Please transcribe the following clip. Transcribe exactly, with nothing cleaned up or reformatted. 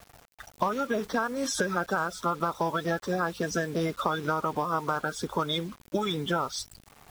آیا بهتر نیست صحت اسناد و قابلیت هک زنده کایلا را با هم بررسی کنیم؟ او اینجاست.